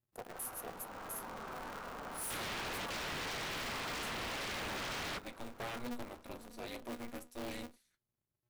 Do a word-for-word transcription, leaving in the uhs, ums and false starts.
Me comparo con otros, o sea, yo por ejemplo estoy